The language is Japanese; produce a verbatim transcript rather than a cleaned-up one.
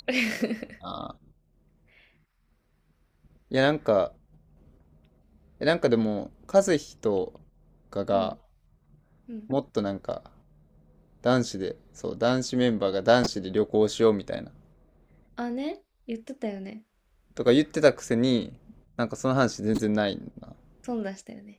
あーいや、なんか、えなんかでも、和樹とかうん。が、うん。もっとなんか、男子で、そう、男子メンバーが男子で旅行しようみたいな、あ、ね。言ってたよね。とか言ってたくせに、なんかその話全然ないんだな。損出したよね。